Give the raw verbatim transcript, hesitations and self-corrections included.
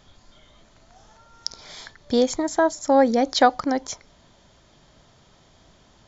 песня coco я чокнуть